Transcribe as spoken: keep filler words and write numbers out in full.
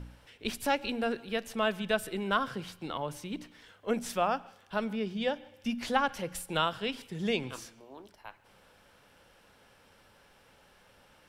Ich zeige Ihnen jetzt mal, wie das in Nachrichten aussieht. Und zwar haben wir hier die Klartextnachricht links.